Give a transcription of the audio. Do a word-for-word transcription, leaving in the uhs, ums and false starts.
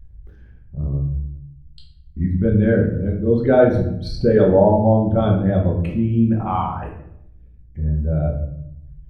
Um, he's been there. Those guys stay a long, long time. They have a keen eye. And uh,